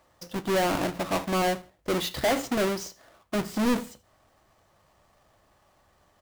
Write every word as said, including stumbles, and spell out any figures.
dass du dir einfach auch mal den Stress nimmst und siehst,